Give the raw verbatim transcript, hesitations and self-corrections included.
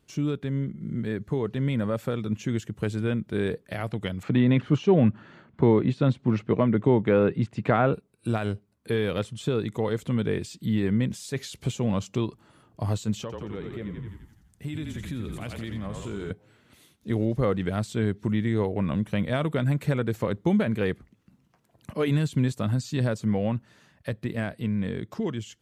tyder det på, at det mener i hvert fald den tyrkiske præsident Erdogan. Fordi en eksplosion på Istanbuls berømte gågade İstiklal øh, resulterede i går eftermiddags i øh, mindst seks personers død og har sendt chokbølger igennem hele Tyrkiet, faktisk virkelig også øh, Europa og diverse politikere rundt omkring. Erdogan, han kalder det for et bombeangreb, og indrigsministeren, han siger her til morgen, at det er en øh, kurdisk